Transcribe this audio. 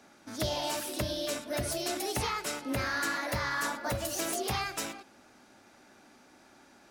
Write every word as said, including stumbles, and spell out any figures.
Если больше друзья на работе все.